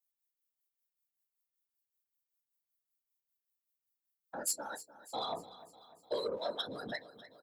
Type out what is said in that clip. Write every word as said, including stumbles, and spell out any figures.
Ờ, ừ, đúng rồi, mọi người